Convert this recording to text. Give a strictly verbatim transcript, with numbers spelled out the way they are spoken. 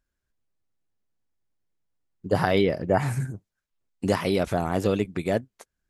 ده حقيقة ده دي حقيقة فعلا، عايز اقولك بجد.